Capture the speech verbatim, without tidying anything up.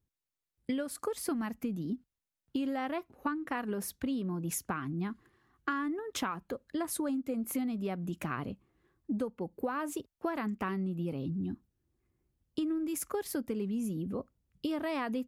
Lo scorso martedì il re Juan Carlos primo di Spagna ha annunciato la sua intenzione di abdicare, dopo quasi quaranta anni di regno. In un discorso televisivo, il re ha detto